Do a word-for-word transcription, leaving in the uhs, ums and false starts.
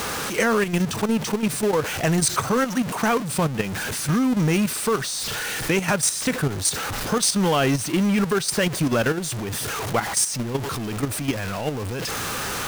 airing in twenty twenty-four and is currently crowdfunding through May first. They have stickers, personalized in-universe thank you letters with wax seal, calligraphy, and all of it.